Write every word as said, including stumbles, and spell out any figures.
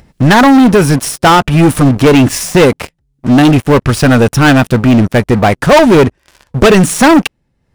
not only does it stop you from getting sick ninety-four percent of the time after being infected by COVID, but in some